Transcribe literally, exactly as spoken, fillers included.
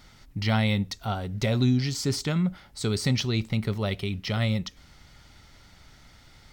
giant uh, deluge system. So essentially think of like a giant